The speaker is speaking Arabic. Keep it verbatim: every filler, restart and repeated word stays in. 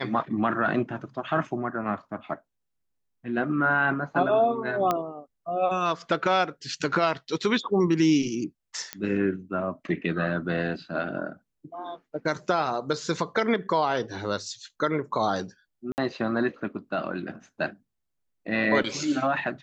م- مرة أنت هتختار حرف ومرة أنا هختار حرف. لما مثلا اه اه افتكرت افتكرت اتوبيس كومبليت. بالظبط كده يا باشا. افتكرتها بس فكرني بقواعدها بس فكرني بقواعدها. ماشي، أنا لسه كنت أقول لك استنى. آه، قول لي. كل واحد